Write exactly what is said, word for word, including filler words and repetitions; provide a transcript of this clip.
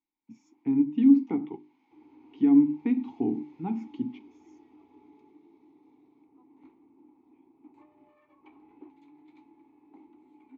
En tiu stato, kiam Petro naskiĝis,